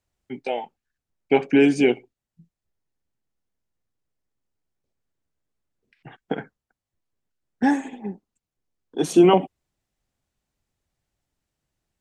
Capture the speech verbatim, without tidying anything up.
Então, faire plaisir. Et sinon,